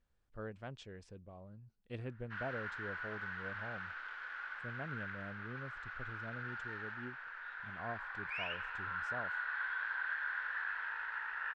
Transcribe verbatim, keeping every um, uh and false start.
"Peradventure," said Balin, "it had been better to have holden you at home. For many a man weeneth to put his enemy to a rebuke, and oft it falleth to himself."